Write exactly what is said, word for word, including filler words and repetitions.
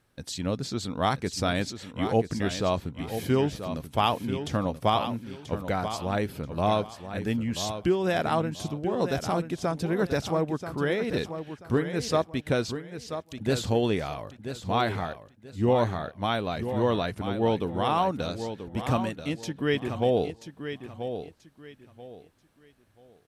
It's, you know, this isn't rocket it's, science. Isn't you rocket open science. yourself and be you filled from the fountain, filled eternal fountain, fountain of God's fountain, life and love, life and then you and spill that out into the world. That's how it gets onto the earth. That's why we're created. Bring this up because this holy hour, my heart, your heart, my life, your life, and the world around us become an integrated whole.